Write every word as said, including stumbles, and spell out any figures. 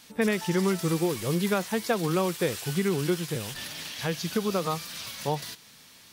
팬에 기름을 두르고 연기가 살짝 올라올 때 고기를 올려주세요. 잘 지켜보다가 어?